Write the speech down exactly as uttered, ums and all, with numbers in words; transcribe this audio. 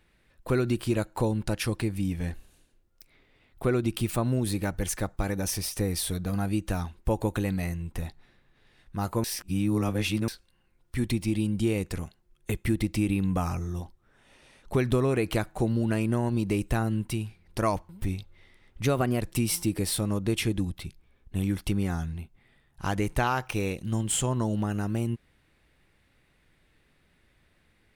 quello di chi racconta ciò che vive, quello di chi fa musica per scappare da se stesso e da una vita poco clemente, ma come io la vicino, più ti tiri indietro e più ti tiri in ballo, quel dolore che accomuna i nomi dei tanti, troppi, giovani artisti che sono deceduti negli ultimi anni, ad età che non sono umanamente